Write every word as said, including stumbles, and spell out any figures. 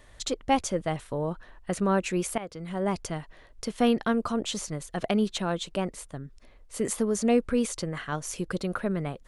It better, therefore, as Marjorie said in her letter, to feign unconsciousness of any charge against them, since there was no priest in the house who could incriminate